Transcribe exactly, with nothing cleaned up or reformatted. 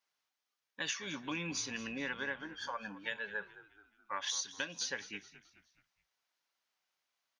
Acu yewwin inselmen irebraben ffɣen mgal adabu? Ɣef ssebba n tsertit.